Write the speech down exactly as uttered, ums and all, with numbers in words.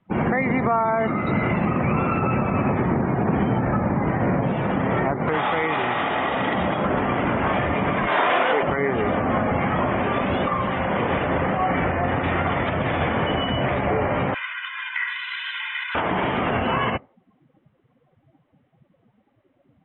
Crazy bus. That's pretty crazy. Pretty crazy.